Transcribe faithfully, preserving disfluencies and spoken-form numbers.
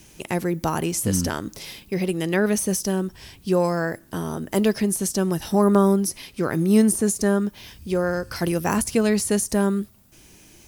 every body system. Mm. You're hitting the nervous system, your um, endocrine system with hormones, your immune system, your cardiovascular system.